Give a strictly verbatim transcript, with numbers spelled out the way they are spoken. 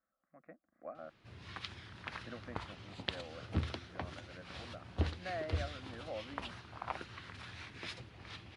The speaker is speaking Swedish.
Okej. Okay. What? Det låter inte som att vi ska göra med Red Bull. Nej, alltså, nu har vi